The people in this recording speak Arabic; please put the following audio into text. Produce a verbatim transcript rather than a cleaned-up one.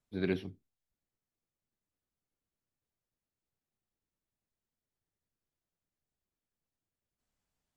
بتدرسه؟